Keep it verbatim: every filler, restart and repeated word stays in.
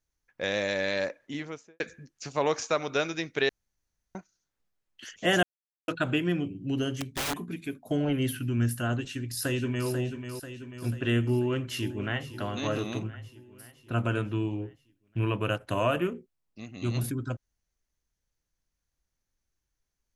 É, e você, você falou que você está mudando de emprego. É, eu acabei me mudando de emprego porque com o início do mestrado eu tive que sair do meu, sair do meu, sair do meu emprego antigo, né? Então agora uhum. eu estou trabalhando no laboratório uhum. e eu consigo trabalhar